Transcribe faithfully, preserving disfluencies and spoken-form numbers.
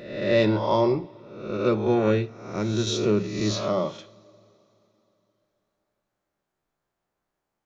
and on, the boy understood his heart.